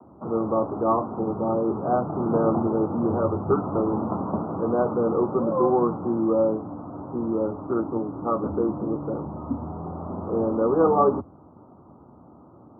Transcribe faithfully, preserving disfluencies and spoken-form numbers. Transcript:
them about the gospel by asking them, you know, do you have a church home? And that then opened the door to uh, to uh, spiritual conversation with them. And uh, we had a lot of